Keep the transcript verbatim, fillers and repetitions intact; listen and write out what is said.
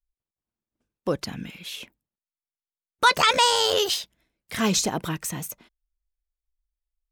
Buttermilch. »Buttermilch«, kreischte Abraxas.